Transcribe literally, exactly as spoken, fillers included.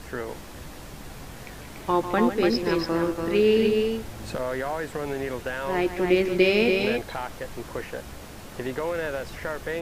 drill. Open page number three. So you always run the needle down, write today's date, and then cock it and push it. If you go in at a sharp angle,